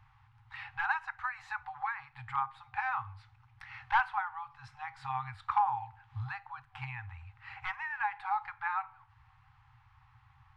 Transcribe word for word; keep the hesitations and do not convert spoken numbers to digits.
Now that's a pretty simple way to drop some pounds. That's why I wrote this next song. It's called Liquid Candy. And then I talk about